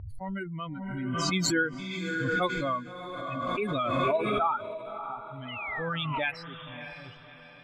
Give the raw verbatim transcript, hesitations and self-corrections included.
formative moment when Caesar, Rococo, and Kayla all died from a chlorine gas leak.